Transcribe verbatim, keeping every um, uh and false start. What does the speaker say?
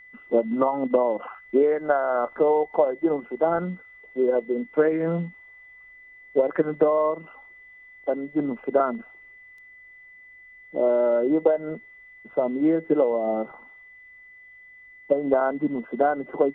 the long door. In uh, Kokoidin, Sudan, we have been praying, working the door, and in Sudan. Uh, even some years ago, when in Sudan,